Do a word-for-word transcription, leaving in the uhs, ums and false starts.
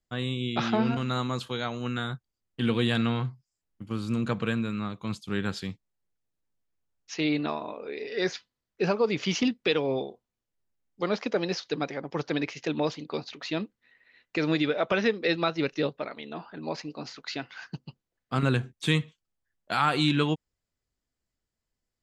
Ahí uno Ajá. nada más juega una y luego ya no. Y pues nunca aprenden, ¿no? A construir así. Sí, no, es, es algo difícil, pero bueno, es que también es su temática, ¿no? Por eso también existe el modo sin construcción, que es muy divertido. Aparece, es más divertido para mí, ¿no? El modo sin construcción. Ándale, sí. Ah, y luego